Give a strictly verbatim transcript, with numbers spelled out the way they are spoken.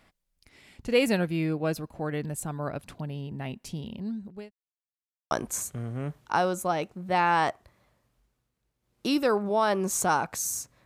Today's interview was recorded in the summer of twenty nineteen with once. Mm-hmm. I was like, that either one sucks